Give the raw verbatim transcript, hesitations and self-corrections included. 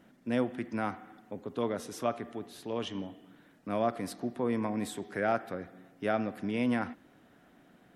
neupitna, oko toga se svaki put složimo na ovakvim skupovima. Oni su kreator javnog mnijenja.